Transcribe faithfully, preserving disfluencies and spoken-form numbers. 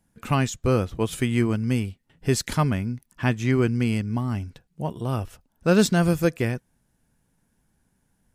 Christ's birth was for you and me. His coming had you and me in mind. What love! Let us never forget